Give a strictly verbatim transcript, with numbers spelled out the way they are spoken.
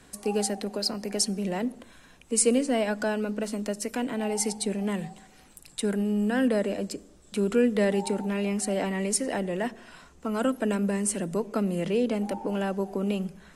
tiga satu nol tiga sembilan. Di sini saya akan mempresentasikan analisis jurnal. Jurnal dari judul dari jurnal yang saya analisis adalah pengaruh penambahan serbuk, kemiri, dan tepung labu kuning